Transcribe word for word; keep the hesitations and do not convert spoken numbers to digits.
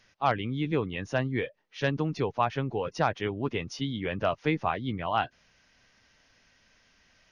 二零一六年三月，山东就发生过价值 五点七亿元的非法疫苗案。